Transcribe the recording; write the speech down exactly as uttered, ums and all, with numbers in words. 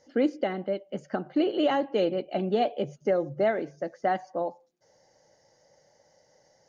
three standard is completely outdated, and yet it's still very successful.